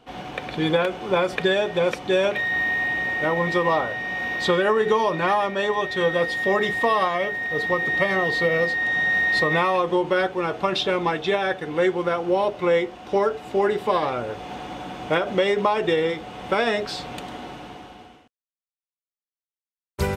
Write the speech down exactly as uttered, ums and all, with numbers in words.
See that? That's dead, that's dead. That one's alive. So there we go. Now I'm able to, that's forty-five. That's what the panel says. So now I'll go back when I punch down my jack and label that wall plate port forty-five. That made my day. Thanks.